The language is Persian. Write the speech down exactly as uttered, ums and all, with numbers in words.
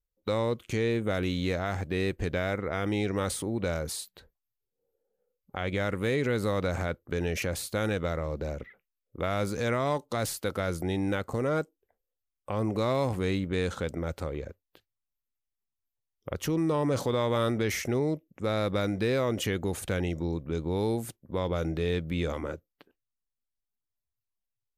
داد که ولی عهد پدر امیر مسعود است. اگر وی رضا دهد به نشستن برادر و از عراق قصد غزنین نکند، آنگاه وی به خدمت آید. و چون نام خداوند بشنود و بنده آنچه گفتنی بود بگفت، با بنده بیامد.